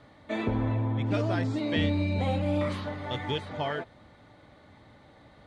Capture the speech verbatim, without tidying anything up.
Because I spent a good part